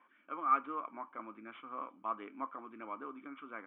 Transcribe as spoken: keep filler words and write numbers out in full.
এবং আজও Mecca Medina সহ বাদে মক্কা মদিনা বাদে অধিকাংশ জায়গা